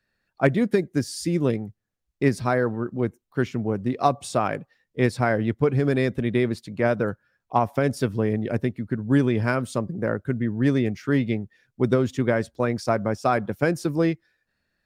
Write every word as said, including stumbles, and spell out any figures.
I do think the ceiling is higher with Christian Wood. The upside is higher. You put him and Anthony Davis together offensively, and I think you could really have something there. It could be really intriguing with those two guys playing side by side. Defensively,